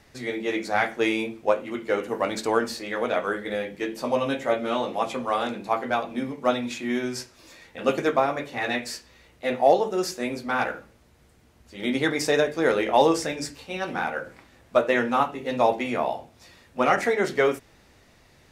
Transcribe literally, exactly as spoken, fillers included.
You're going to get exactly what you would go to a running store and see or whatever. You're going to get someone on a treadmill and watch them run and talk about new running shoes and look at their biomechanics, and all of those things matter. So you need to hear me say that clearly. All those things can matter, but they are not the end-all be-all. When our trainers go